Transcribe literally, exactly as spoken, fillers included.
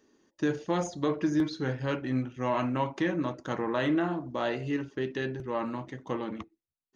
The first baptisms were held in Roanoke, North Carolina by ill-fated Roanoke Colony.